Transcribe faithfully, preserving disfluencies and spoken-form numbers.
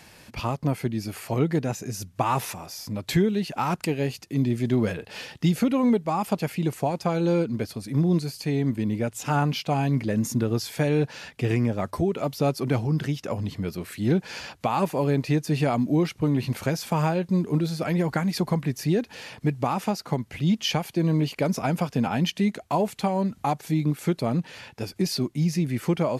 Partner für diese Folge, das ist BAFAS. Natürlich, artgerecht, individuell. Die Fütterung mit B A F hat ja viele Vorteile. Ein besseres Immunsystem, weniger Zahnstein, glänzenderes Fell, geringerer Kotabsatz und der Hund riecht auch nicht mehr so viel. B A F orientiert sich ja am ursprünglichen Fressverhalten und es ist eigentlich auch gar nicht so kompliziert. Mit BAFAS Complete schafft ihr nämlich ganz einfach den Einstieg. Auftauen, abwiegen, füttern. Das ist so easy wie Futter aus